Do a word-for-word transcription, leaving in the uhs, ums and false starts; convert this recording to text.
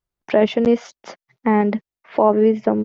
Impressionists and Fauvism.